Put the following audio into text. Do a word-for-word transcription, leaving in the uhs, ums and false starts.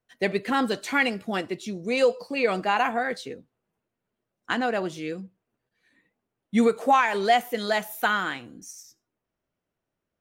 there becomes a turning point that you real clear on, God, I heard you. I know that was you. You require less and less signs.